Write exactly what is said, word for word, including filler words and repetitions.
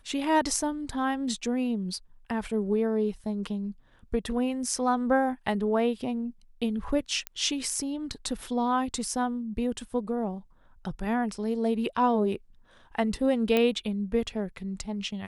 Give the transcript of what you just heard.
She had sometimes dreams, after weary thinking, between slumber and waking, in which she seemed to fly to some beautiful girl, apparently Lady Aoi, and to engage in bitter contention